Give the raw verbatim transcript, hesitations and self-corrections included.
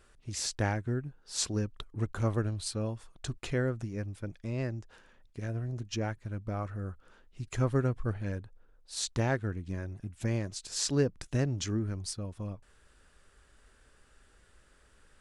He staggered, slipped, recovered himself, took care of the infant, and, gathering the jacket about her, he covered up her head, staggered again, advanced, slipped, then drew himself up.